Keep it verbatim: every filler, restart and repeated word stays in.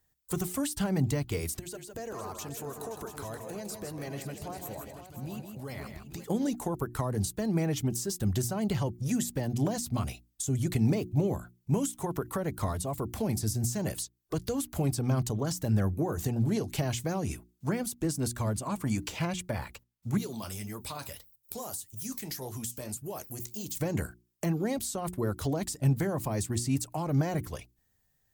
For the first time in decades, there's a better option for a corporate card and spend management platform. Meet Ramp, the only corporate card and spend management system designed to help you spend less money so you can make more. Most corporate credit cards offer points as incentives, but those points amount to less than their worth in real cash value. Ramp's business cards offer you cash back, real money in your pocket. Plus, you control who spends what with each vendor. And Ramp's software collects and verifies receipts automatically.